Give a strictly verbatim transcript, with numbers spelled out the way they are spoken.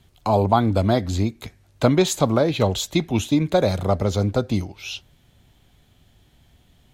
El Banc de Mèxic també estableix els tipus d'interès representatius.